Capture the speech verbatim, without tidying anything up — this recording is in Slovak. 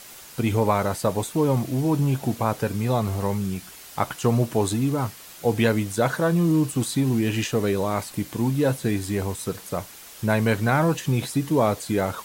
Prihovára sa vo svojom úvodníku páter Milan Hromník. A k čomu pozýva? Objaviť zachraňujúcu silu Ježišovej lásky prúdiacej z jeho srdca. Najmä v náročných situáciách,